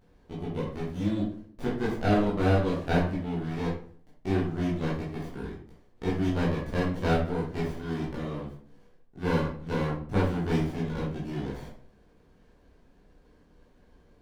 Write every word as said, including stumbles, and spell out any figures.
But if you took this Alabama acting read, it would read like a history. It would read like a ten chapter history of the, the preservation of the Jewish.